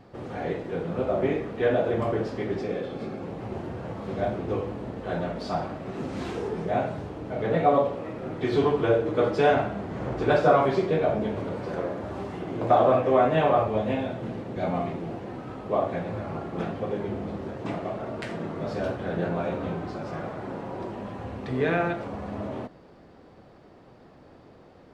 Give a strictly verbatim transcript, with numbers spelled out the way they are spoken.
baik, ya, tapi dia tidak terima B P J S, dengan untuk dana besar. Ya, akhirnya kalau disuruh bekerja, jelas secara fisik dia nggak mungkin bekerja. Entah orang tuanya, orang tuanya nggak mampu, keluarganya nggak mampu. Nah, seperti itu. Apakah masih ada yang lain yang bisa saya? Dia